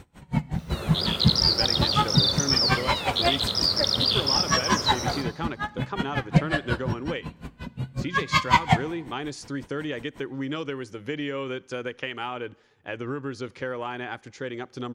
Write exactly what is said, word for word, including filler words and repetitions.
They're coming out of the tournament and they're going, wait, C J Stroud really minus three thirty? I get that we know there was the video that uh, that came out and, and the rumors of Carolina after trading up to number